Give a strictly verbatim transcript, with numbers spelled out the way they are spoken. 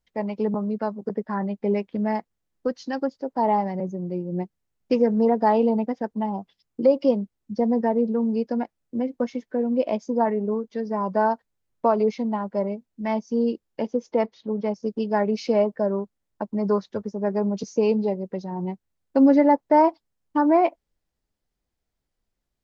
करने के लिए, मम्मी पापा को दिखाने के लिए कि मैं कुछ ना कुछ तो करा है मैंने जिंदगी में। ठीक है, मेरा गाड़ी लेने का सपना है, लेकिन जब मैं गाड़ी लूंगी तो मैं मैं कोशिश करूंगी ऐसी गाड़ी लूँ जो ज्यादा पॉल्यूशन ना करे। मैं ऐसी ऐसे स्टेप्स लूँ जैसे कि गाड़ी शेयर करूँ अपने दोस्तों के साथ अगर मुझे सेम जगह पे जाना है। तो मुझे लगता है हमें